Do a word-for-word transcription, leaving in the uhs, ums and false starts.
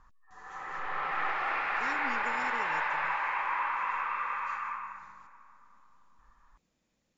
Я не говорил этого.